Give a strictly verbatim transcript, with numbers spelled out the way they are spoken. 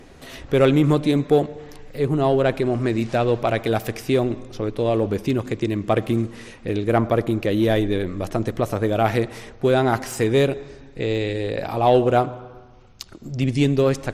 Pero al mismo tiempo es una obra que hemos meditado para que la afección, sobre todo a los vecinos que tienen parking, el gran parking que allí hay de bastantes plazas de garaje, puedan acceder eh, a la obra dividiendo esta